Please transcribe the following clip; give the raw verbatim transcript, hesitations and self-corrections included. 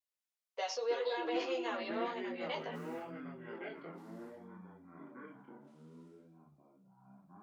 ¿Te has subido alguna vez en avión, en avioneta?